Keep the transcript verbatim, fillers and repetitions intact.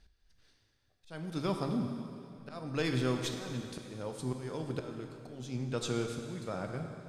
Zij moeten het wel gaan doen. Daarom bleven ze ook staan in de tweede helft, hoewel je overduidelijk kon zien dat ze vermoeid waren.